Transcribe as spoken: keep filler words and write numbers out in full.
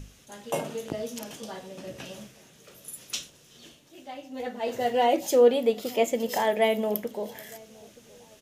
बाकी complete guys मैं आपको बाद में करती हूँ। गाइस मेरा भाई कर रहा है चोरी, देखिए कैसे निकाल रहा है नोट को।